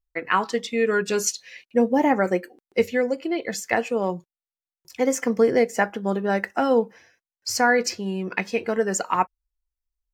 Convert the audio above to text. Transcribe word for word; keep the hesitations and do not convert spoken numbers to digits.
in altitude or just, you know, whatever. Like if you're looking at your schedule, it is completely acceptable to be like, oh, sorry team, I can't go to this op